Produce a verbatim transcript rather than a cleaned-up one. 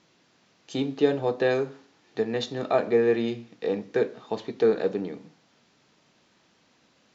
Kim Tian Hotel the National Art Gallery and Third Hospital Avenue